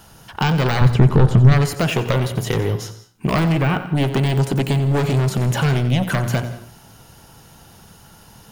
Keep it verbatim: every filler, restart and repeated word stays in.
and allow us to record some rather special bonus materials. Not only that, we have been able to begin working on some entirely new content.